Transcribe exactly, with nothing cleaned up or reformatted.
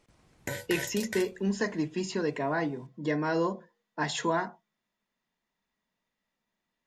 Existe un sacrificio de caballo llamado Ashua.